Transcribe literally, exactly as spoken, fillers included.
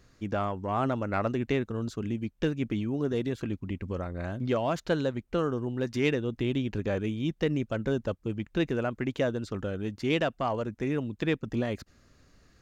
இதான் வா நம்ம நடந்துகிட்டே இருக்கணும்னு சொல்லி விக்டருக்கு இப்போ இவங்க தைரியம் சொல்லி கூட்டிட்டு போறாங்க. இங்க ஹாஸ்டல்ல விக்டரோட ரூம்ல ஜேட் ஏதோ தேடிக்கிட்டு இருக்காரு. ஈத்தன் நீ பண்றது தப்பு, விக்டருக்கு இதெல்லாம் பிடிக்காதுன்னு சொல்றாரு. ஜேட் அப்பா அவருக்கு தெரியுற முத்திரையை பத்திலாம்